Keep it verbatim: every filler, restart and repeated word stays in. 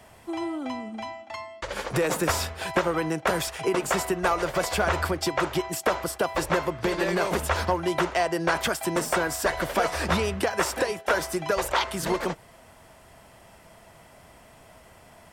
There's this never-ending thirst. It exists in all of us. Try to quench it, but getting stuff, but stuff has never been enough. It's only an add and I trust in the Son's sacrifice. You ain't gotta stay thirsty. Those ackies will come.